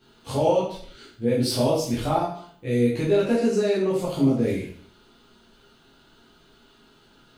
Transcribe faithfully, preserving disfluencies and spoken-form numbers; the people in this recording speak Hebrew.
נוסחאות, ונוסחאות, סליחה, כדי לתת לזה נופח מדעי.